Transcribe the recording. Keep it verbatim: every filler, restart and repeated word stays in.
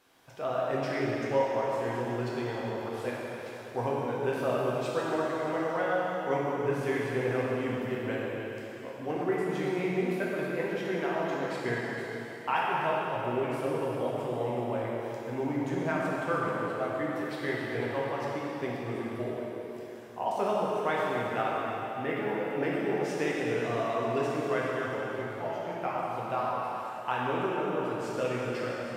Uh, entry in the twelfth mark series will be listing on over sale. We're hoping that this, uh, with the spring market coming around, we're hoping that this series is going to help you get ready. One of the reasons you need me is industry knowledge and experience. I can help avoid some of the bumps along the way, and when we do have some turbulence, my previous experience is going to help us keep things moving forward. I also help with pricing and value. Making, making a mistake in a uh, listing price of your home can cost you thousands of dollars. I know the numbers and study the trends.